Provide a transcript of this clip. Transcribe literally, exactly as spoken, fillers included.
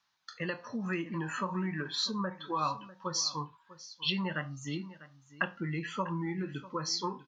Elle a prouvé une formule sommatoire de Poisson généralisée appelée formule de Poisson